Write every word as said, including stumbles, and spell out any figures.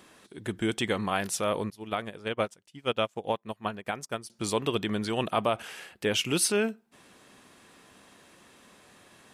gebürtiger Mainzer und so lange selber als Aktiver da vor Ort nochmal eine ganz, ganz besondere Dimension. Aber der Schlüssel